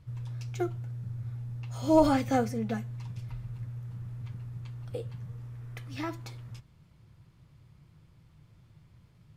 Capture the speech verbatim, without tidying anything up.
Jump. Oh, I thought I was gonna die. Wait, do we have to?